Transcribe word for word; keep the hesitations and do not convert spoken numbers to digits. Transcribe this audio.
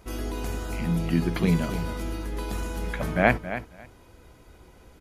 and do the cleanup. Come back, back, back.